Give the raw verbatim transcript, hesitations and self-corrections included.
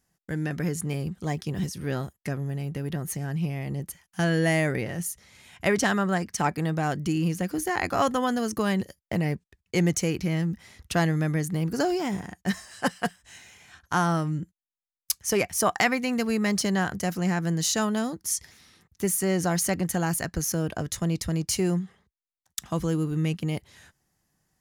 remember his name, like, you know, his real government name that we don't say on here. And it's hilarious. Every time I'm like talking about D, he's like, who's that? I go, oh, the one that was going, and I imitate him, trying to remember his name. He goes, oh, yeah. um, so, yeah. So everything that we mentioned, I'll definitely have in the show notes. This is our second to last episode of twenty twenty-two. Hopefully we'll be making it